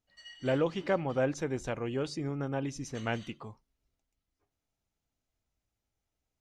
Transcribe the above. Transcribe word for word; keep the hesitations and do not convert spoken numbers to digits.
La lógica modal se desarrolló sin un análisis semántico.